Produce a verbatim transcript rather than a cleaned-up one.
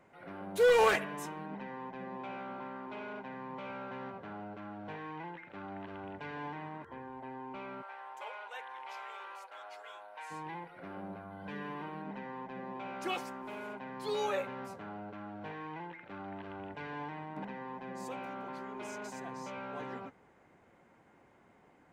Do it! Just do it! Some people dream of success while you're